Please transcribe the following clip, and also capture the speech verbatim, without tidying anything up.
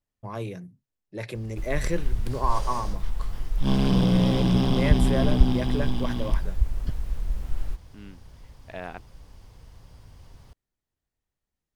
معين، لكن من الاخر بنقع اعمق. آه، الادمان فعلا بياكلك واحده واحده. امم آه،